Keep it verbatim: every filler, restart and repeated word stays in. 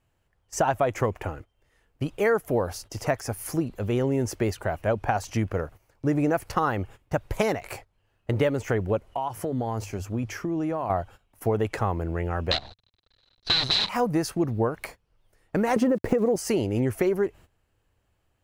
Sci-fi trope time. The Air Force detects a fleet of alien spacecraft out past Jupiter, leaving enough time to panic and demonstrate what awful monsters we truly are before they come and ring our bell. So is that how this would work? Imagine a pivotal scene in your favorite